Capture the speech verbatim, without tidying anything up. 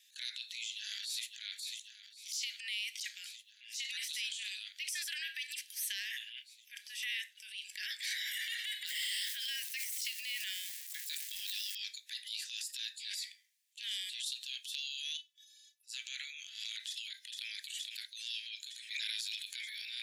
Krát do týdne, jsi v práci. Tři dny třeba. Tři dny v týdnu. Teď jsem zrovna pět dní v kuse, protože je to výjimka. Ale tak tři dny, no. Tak to je v pohodě, lebo jako pět dní chlastať, ja si tiež som to absolvoval za barom a človek potom má trošku takú hlavu, ako keby narazil do kamiona.